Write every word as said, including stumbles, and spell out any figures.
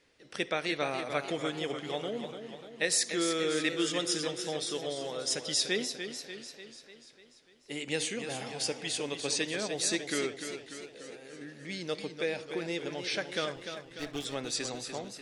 préparé va, va convenir au plus grand nombre? Est-ce que les besoins de ces enfants seront satisfaits? Et bien sûr, ben, on s'appuie sur notre Seigneur, on sait que lui, notre Père, connaît vraiment chacun des besoins de ses enfants.